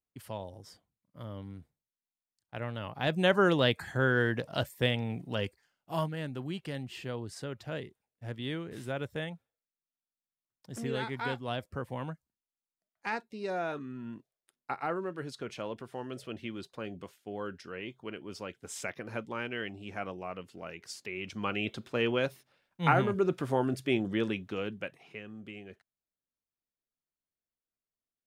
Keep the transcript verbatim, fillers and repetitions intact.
Falls. Um, I don't know. I've never like heard a thing like, oh man, the Weeknd show was so tight. Have you? Is that a thing? Is I mean, he like I, a good I, live performer? At the um, I remember his Coachella performance when he was playing before Drake, when it was like the second headliner and he had a lot of like stage money to play with. Mm-hmm. I remember the performance being really good, but him being a